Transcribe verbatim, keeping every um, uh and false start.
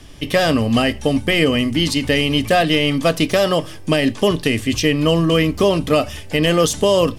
Mike Pompeo è in visita in Italia e in Vaticano, ma il pontefice non lo incontra. E nello sport